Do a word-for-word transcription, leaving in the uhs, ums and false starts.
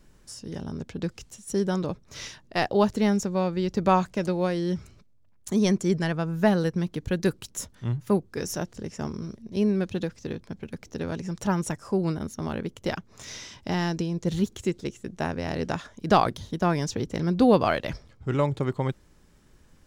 Så gällande produktsidan då. Eh, återigen så var vi ju tillbaka då i, i en tid när det var väldigt mycket produktfokus. Mm. Att liksom in med produkter, ut med produkter. Det var liksom transaktionen som var det viktiga. Eh, det är inte riktigt, riktigt där vi är idag, idag, i dagens retail. Men då var det det. Hur långt har vi kommit?